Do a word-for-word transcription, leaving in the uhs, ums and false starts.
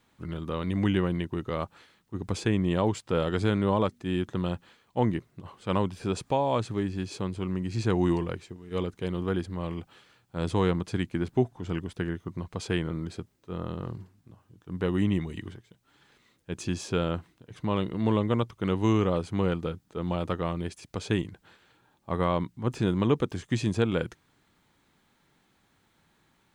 nii-öelda nii mullivanni kui ka, kui ka basseini austaja, aga see on ju alati, ütleme, ongi, noh, sa naudid seda spaas või siis on sul mingi siseujula, eks ju, või oled käinud välismaal soojamates riikides puhkusel, kus tegelikult, noh, bassein on lihtsalt, noh, ütleme, peaaegu inimõigus, eks ju. Et siis, eks ma olen, mul on ka natukene võõras mõelda, et maja taga on Eestis bassein. Aga mõtlesin, et ma lõpetuseks küsin selle, et